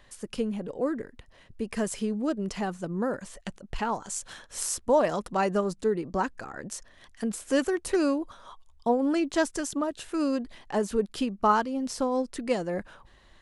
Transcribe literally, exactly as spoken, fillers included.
the king had ordered, because he wouldn't have the mirth at the palace spoilt by those dirty blackguards, and thither too only just as much food as would keep body and soul together